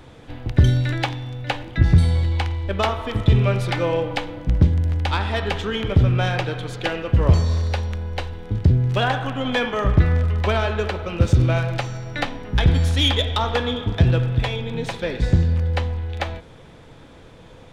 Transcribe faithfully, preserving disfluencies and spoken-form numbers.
About fifteen months ago, I had a dream of a man that was carrying the cross. But I could remember when I looked upon this man, I could see the agony and the pain in his face.